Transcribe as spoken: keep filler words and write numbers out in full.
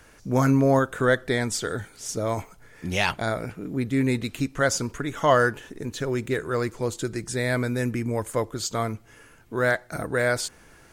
one more correct answer. So yeah, uh, we do need to keep pressing pretty hard until we get really close to the exam and then be more focused on R A S.